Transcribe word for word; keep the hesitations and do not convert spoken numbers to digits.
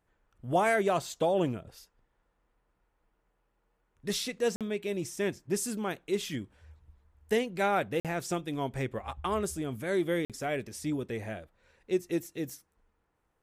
Why are y'all stalling us? This shit doesn't make any sense. This is my issue. Thank God they have something on paper. I, honestly, I'm very, very excited to see what they have. It's, it's, it's,